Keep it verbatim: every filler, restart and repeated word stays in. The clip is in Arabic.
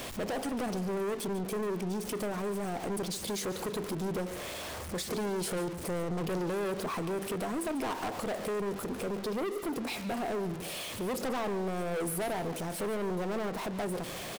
بدات ارجع لهواياتي من تاني وجديد كده، وعايزه انزل اشتري شويه كتب جديده واشتري شويه مجلات وحاجات كده، عايزه ارجع اقرا تاني. كانت الهوايه كنت بحبها قوي، غير طبعا الزرع. انت عارفين انا من زمان انا بحب ازرع.